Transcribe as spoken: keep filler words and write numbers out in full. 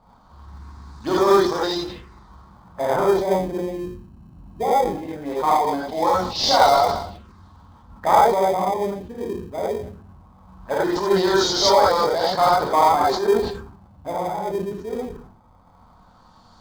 Seriously? And her saying to me, Daddy gave me a compliment for him. Shut up. Guys like compliments too, right? Every three years or so I go to Bangkok to buy my suit. And when I had a new suit,